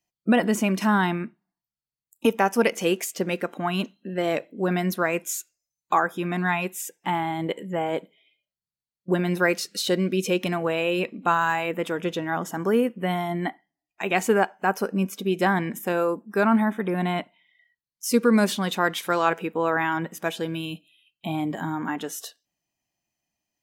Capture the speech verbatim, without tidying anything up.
But at the same time, if that's what it takes to make a point that women's rights are human rights and that women's rights shouldn't be taken away by the Georgia General Assembly, then I guess that that's what needs to be done. So good on her for doing it. Super emotionally charged for a lot of people around, especially me. And um, I just,